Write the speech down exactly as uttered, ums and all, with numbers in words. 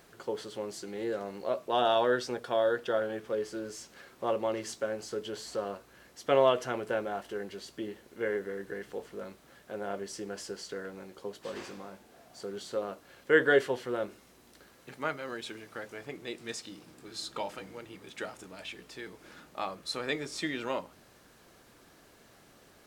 closest ones to me. Um, a lot of hours in the car, driving me places, a lot of money spent, so just uh, spent a lot of time with them after and just be very, very grateful for them. And then obviously my sister and then close buddies of mine. So just uh, very grateful for them. If my memory serves me correctly, I think Nate Miskey was golfing when he was drafted last year too. Um, so I think that's two years wrong.